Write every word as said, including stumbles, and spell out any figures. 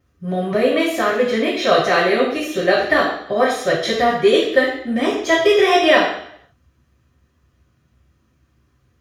मुंबई में सार्वजनिक शौचालयों की सुलभता और स्वच्छता देखकर मैं चकित रह गया।